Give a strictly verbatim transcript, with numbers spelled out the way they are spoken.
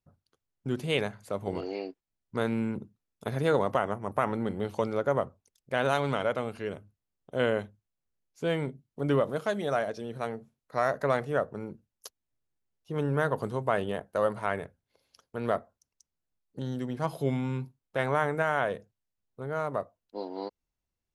ดูเท่นะสำหรับอืผมอ่ะมมันอ่ะถ้าเทียบกับหมาป่าเนาะหมาป่ามันเหมือนเป็นคนแล้วก็แบบกลายร่างเป็นหมาได้ตอนกลางคืนอ่ะเออซึ่งมันดูแบบไม่ค่อยมีอะไรอาจจะมีพลังพละกำลังที่แบบมันที่มันมากกว่าคนทั่วไปอย่างเงี้ยแต่แวมไพร์เนี่ยมันแบบมีดูมีผ้าคลุมแปลงร่างได้แล้วก็แบบอืม